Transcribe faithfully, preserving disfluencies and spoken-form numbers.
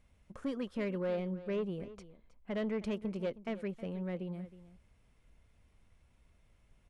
completely carried away and radiant, had undertaken to get everything in readiness.